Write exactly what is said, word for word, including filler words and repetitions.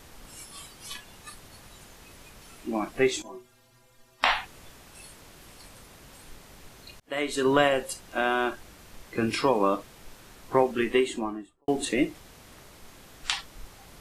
Like this one. There's a L E D uh, controller. Probably this one is faulty.